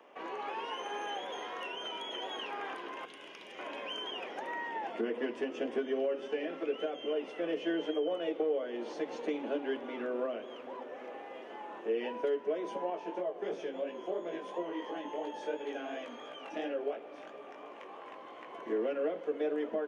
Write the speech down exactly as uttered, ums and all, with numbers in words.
Direct your attention to the award stand for the top place finishers in the one A boys sixteen hundred meter run. In third place from Ouachita Christian, winning four minutes forty-three point seven nine, Tanner White. Your runner-up from Metairie Park.